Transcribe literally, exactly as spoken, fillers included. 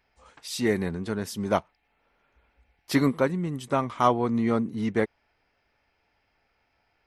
씨엔엔은 전했습니다. 지금까지 민주당 하원의원 이백